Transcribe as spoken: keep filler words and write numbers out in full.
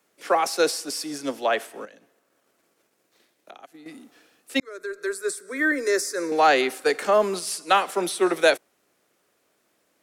process the season of life we're in. Uh, if you think about it, there, there's this weariness in life that comes not from sort of that